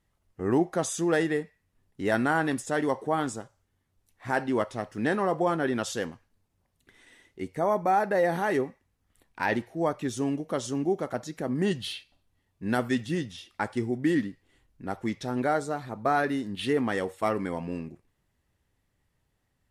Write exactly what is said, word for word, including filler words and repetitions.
Luka sura ile ya nane mstari wa kwanza hadi wa tatu. Neno la Bwana linasema, ikawa baada ya hayo alikuwa akizunguka zunguka katika miji na vijiji akihubiri na kuitangaza habari njema ya ufalme wa Mungu.